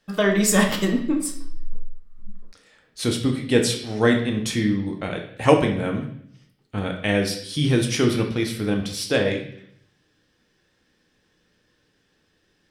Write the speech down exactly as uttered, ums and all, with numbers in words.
thirty seconds. So Spook gets right into uh, helping them uh, as he has chosen a place for them to stay.